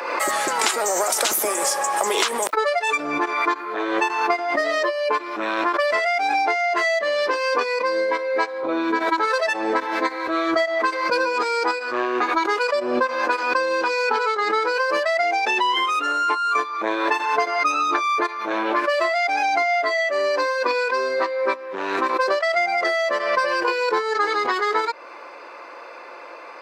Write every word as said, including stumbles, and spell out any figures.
I'm an emo.